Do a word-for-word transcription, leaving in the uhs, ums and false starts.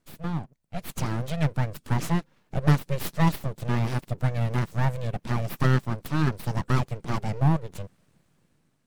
No, it's challenging, it brings pressure. It must be stressful to know you have to bring in enough revenue to pay your staff on time so that I can pay their mortgage and